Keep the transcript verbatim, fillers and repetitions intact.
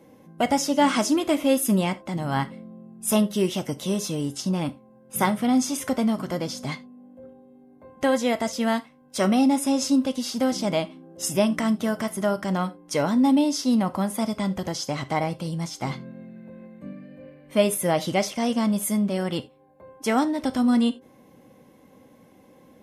私が初めてフェイスに会ったのはせんきゅうひゃくきゅうじゅういちねんサンフランシスコでのことでした。当時私は著名な精神的指導者で自然環境活動家のジョアンナ・メイシーのコンサルタントとして働いていました。フェイスは東海岸に住んでおり、ジョアンナと共に